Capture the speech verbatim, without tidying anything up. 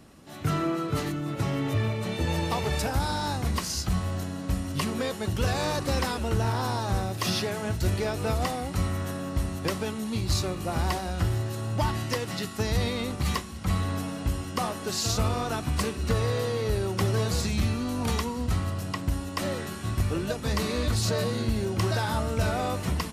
Times you make me glad that I'm alive, sharing together, helping me survive. What did you think about the sun of today? Well, it's you. Let me hear you say, without love